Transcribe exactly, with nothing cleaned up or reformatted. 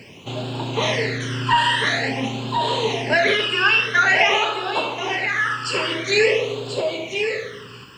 What are you doing? What are you doing? Changing, changing.